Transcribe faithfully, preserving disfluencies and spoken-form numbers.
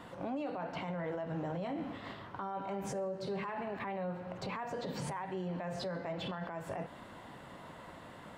only about ten or eleven million. Um, and so to having kind of, to have such a savvy investor benchmark us at